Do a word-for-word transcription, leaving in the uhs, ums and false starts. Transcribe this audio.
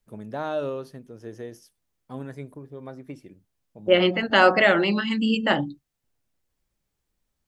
recomendados, entonces es aún así incluso más difícil. ¿Y has Como, intentado crear una imagen digital?